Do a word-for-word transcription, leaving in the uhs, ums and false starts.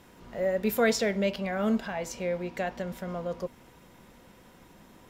Uh, before I started making our own pies here, we got them from a local